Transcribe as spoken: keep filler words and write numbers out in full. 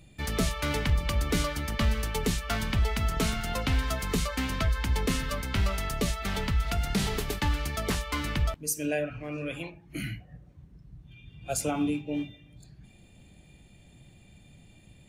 बिस्मिल्लाहिर्रहमानिर्रहीम। अस्सलाम वालेकुम।